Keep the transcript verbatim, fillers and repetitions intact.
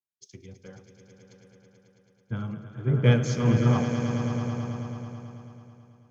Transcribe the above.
to get there. Um, I think that sums up